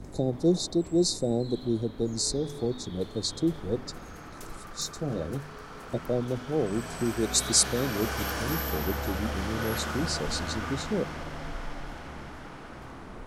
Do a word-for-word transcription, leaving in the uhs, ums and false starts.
Accomplished, it was found that we had been so fortunate as to hit, first try, upon the hole through which the Spaniard had penetrated to the innermost recesses of the ship.